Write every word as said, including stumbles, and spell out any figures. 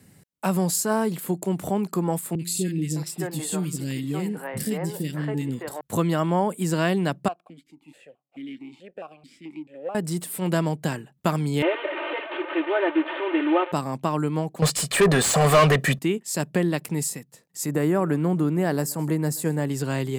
Avant ça, il faut comprendre comment fonctionnent les institutions israéliennes, très différentes des nôtres. Premièrement, Israël n'a pas de constitution. Elle est régie par une série de lois dites fondamentales. Parmi elles, celle qui prévoit l'adoption des lois par un parlement constitué de cent vingt députés s'appelle la Knesset. C'est d'ailleurs le nom donné à l'Assemblée nationale israélienne.